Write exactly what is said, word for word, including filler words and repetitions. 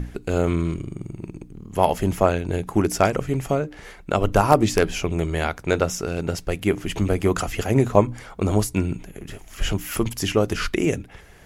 Ähm, war auf jeden Fall eine coole Zeit auf jeden Fall. Aber da habe ich selbst schon gemerkt, ne, dass, äh, dass bei Ge- ich bin bei Geografie reingekommen und da mussten schon fünfzig Leute stehen.